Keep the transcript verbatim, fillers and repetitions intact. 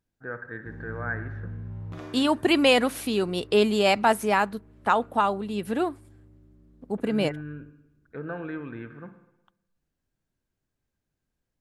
Eu acredito eu a isso. E o primeiro filme, ele é baseado tal qual o livro? O primeiro. Hum, eu não li o livro.